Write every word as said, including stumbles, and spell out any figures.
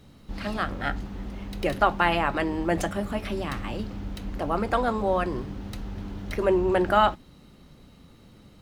ข้างหลังอะเดี๋ยวต่อไปอะมันมันจะค่อยๆขยายแต่ว่าไม่ต้องกังวลคือมันมันก็